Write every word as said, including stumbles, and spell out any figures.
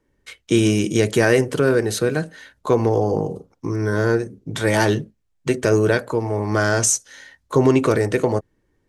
Y, y aquí adentro de Venezuela como una real dictadura como más común y corriente como